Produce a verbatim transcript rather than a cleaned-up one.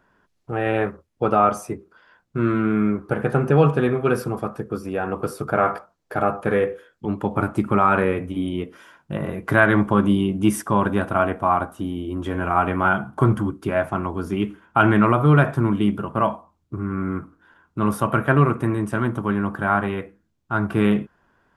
Eh, può darsi. Mm, perché tante volte le nuvole sono fatte così, hanno questo cara- carattere un po' particolare di eh, creare un po' di discordia tra le parti in generale, ma con tutti eh, fanno così. Almeno l'avevo letto in un libro, però mm, non lo so perché loro tendenzialmente vogliono creare anche